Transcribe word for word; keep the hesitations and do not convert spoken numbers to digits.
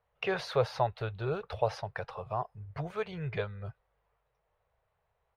soixante-deux trois cent quatre-vingts Bouvelinghem